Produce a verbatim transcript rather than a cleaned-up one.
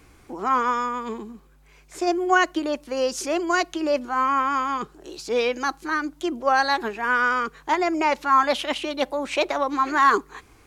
Vent, c'est moi qui l'ai fait, c'est moi qui les vends, et c'est ma femme qui boit l'argent. Allez, menez, le chercher des couchettes à vos mamans.